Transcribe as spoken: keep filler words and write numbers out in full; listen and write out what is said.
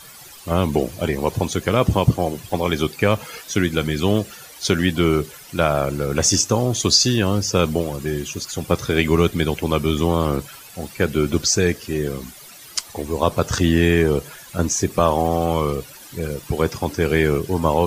Hein, bon, allez, on va prendre ce cas-là, après, après on prendra les autres cas, celui de la maison, celui de la, l'assistance aussi, hein, ça, bon, des choses qui sont pas très rigolotes, mais dont on a besoin euh, en cas de, d'obsèques et euh, qu'on veut rapatrier euh, un de ses parents euh, euh, pour être enterré euh, au Maroc.